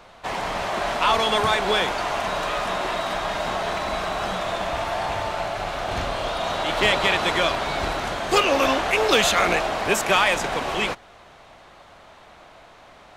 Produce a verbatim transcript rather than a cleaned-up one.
Out on the right wing. He can't get it to go. Put a little English on it. This guy is a complete...